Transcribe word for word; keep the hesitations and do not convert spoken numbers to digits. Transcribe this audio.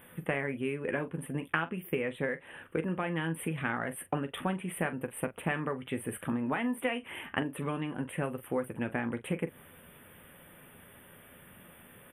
There You. It opens in the Abbey Theatre, written by Nancy Harris, on the twenty-seventh of September, which is this coming Wednesday, and it's running until the fourth of November. Tickets